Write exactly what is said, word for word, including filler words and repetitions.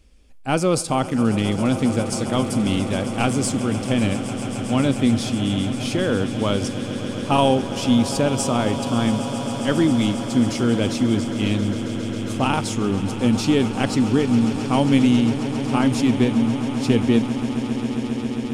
As I was talking to Renee, one of the things that stuck out to me, that as a superintendent, one of the things she shared was how she set aside time every week to ensure that she was in classrooms, and she had actually written how many times she had been, she had been